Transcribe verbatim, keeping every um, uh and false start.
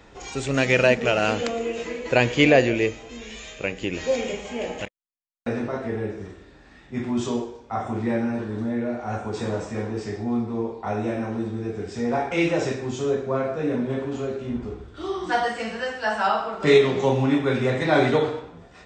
Esto es una guerra declarada. Tranquila, Juliet. Tranquila. Para quererte. Y puso a Juliana de primera, a José Sebastián de segundo, a Diana Wisby de tercera. Ella se puso de cuarta y a mí me puso de quinto. O sea, te sientes desplazado por todo. Pero como único, el día que la vi loca.